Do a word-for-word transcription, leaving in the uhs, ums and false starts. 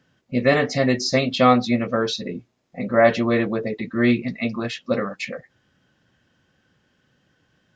He then attended Saint John's University and graduated with a degree in English literature.